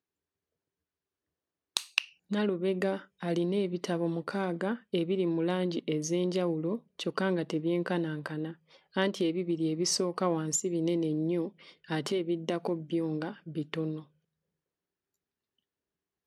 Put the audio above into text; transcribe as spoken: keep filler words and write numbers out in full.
Nalubega alina ebitabo mukaaga ebiri mu langi ez'enjawulo kyokka nga tebyenkanankana anti ebibiri ebisooka wansi binene nnyo ate ebiddako byo nga bitono.